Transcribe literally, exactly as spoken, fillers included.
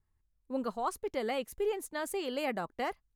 உங்க ஹாஸ்பிடல்ல எக்ஸ்பீரியன்ஸ் நர்ஸே இல்லையா டாக்டர்?